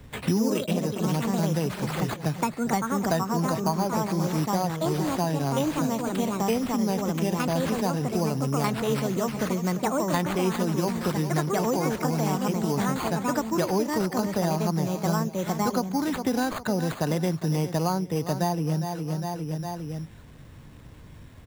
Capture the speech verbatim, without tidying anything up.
Juuri ehdottomat veikkaukset, tai kuinka pahalta tuntui taas olla sairaalassa. Ensimmäistä kertaa sisaren kuoleman jälkeen. Hän seisoi johtoryhmän kokoushuoneen etuosassa ja oikoi kapeaa hametta, joka puristi raskaudesta leventyneitä lanteita väljän.